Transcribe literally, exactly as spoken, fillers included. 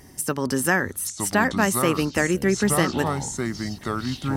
Desserts. Start by saving thirty-three percent with saving thirty-three